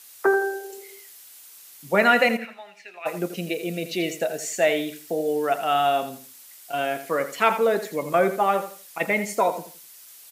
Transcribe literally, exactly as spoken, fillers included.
When I then come on to like looking at images that are, say, for um, uh, for a tablet or a mobile, I then start to